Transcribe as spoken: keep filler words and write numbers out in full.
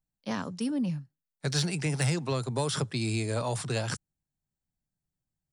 ja, op die manier. Het is een, ik denk een heel belangrijke boodschap die je hier uh, overdraagt.